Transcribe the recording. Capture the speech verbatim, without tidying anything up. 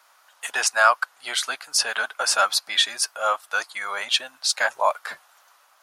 It is now usually considered a subspecies of the Eurasian skylark.